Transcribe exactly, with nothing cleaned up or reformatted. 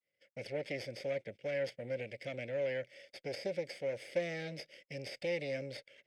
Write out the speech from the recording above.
With rookies and selected players permitted to come in earlier, specifics for fans in stadiums